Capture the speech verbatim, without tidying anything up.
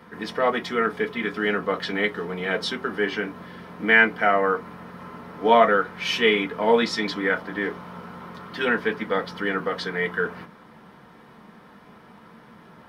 is probably two hundred fifty to three hundred bucks an acre when you add supervision, manpower, water, shade, all these things we have to do. two hundred fifty bucks, three hundred bucks an acre.